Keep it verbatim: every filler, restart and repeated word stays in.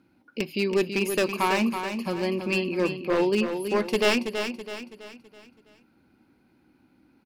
If you would be so kind to lend me your brolly for today.